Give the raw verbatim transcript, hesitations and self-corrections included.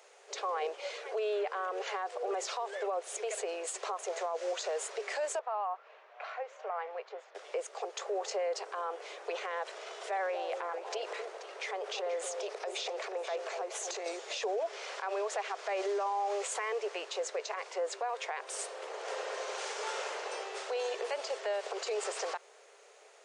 time. We um, have almost half the world's species passing through our waters because of our coastline, which is, is contorted. Um, we have very um, deep trenches, deep ocean coming very close to shore, and we also have very long sandy beaches which act as whale traps. We invented the pontoon system back